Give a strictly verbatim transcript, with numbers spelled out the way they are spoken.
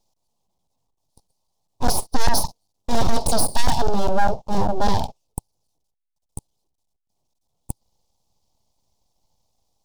Estás yang está en mi normal.